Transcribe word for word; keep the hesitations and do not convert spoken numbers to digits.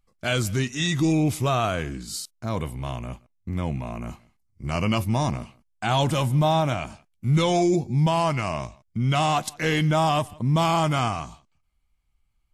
As the eagle flies. Out of mana. No mana. Not enough mana. Out of mana. No mana. Not enough mana.